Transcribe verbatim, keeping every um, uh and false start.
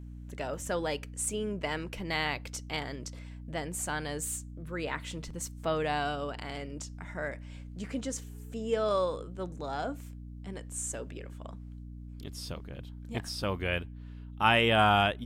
ago. So like seeing them connect, and then Sana's reaction to this photo, and her, you can just feel the love, and it's so beautiful. It's so good. Yeah. It's so good. I uh